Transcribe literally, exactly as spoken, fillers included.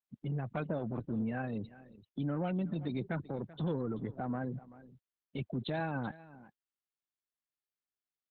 es la falta de oportunidades. Y normalmente te quejas por todo lo que está mal. Escuchá